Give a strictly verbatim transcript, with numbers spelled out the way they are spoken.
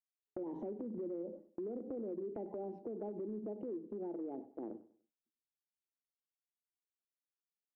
Lasaituz gero, lorpen horietako asko da genitake izugarriak zar.